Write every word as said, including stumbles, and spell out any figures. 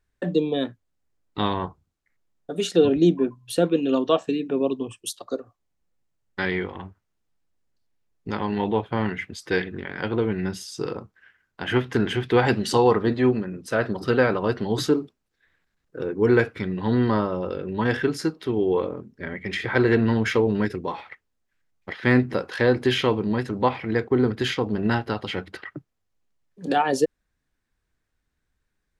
حد ما. اه. مفيش غير ليبيا، بسبب ان الاوضاع في ليبيا برضه مش مستقره. ايوه. لا هو الموضوع فعلا مش مستاهل يعني، اغلب الناس. انا شفت شفت واحد مصور فيديو من ساعة ما طلع لغاية ما وصل. آه، بيقول لك ان هم المية خلصت، و يعني ما كانش في حل غير ان هم يشربوا من مية البحر. عارفين انت تخيل تشرب من مية البحر اللي هي كل ما تشرب منها تعطش اكتر. ده عذاب.